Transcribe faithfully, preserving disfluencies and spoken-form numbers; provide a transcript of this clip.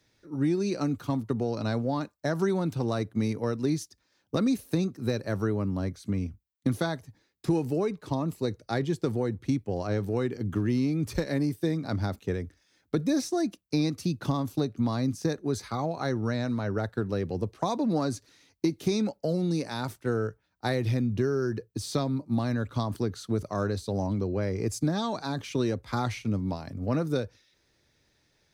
really uncomfortable and I want everyone to like me, or at least let me think that everyone likes me. In fact, to avoid conflict, I just avoid people. I avoid agreeing to anything. I'm half kidding. But this like anti-conflict mindset was how I ran my record label. The problem was it came only after I had endured some minor conflicts with artists along the way. It's now actually a passion of mine. One of the